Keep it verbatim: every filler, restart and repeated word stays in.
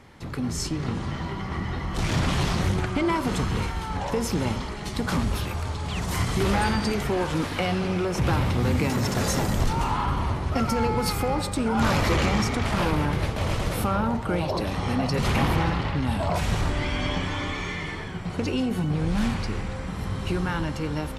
to conceal. Inevitably, this led to conflict. Humanity fought an endless battle against itself, until it was forced to unite against a power far greater than it had ever known. But even united, humanity left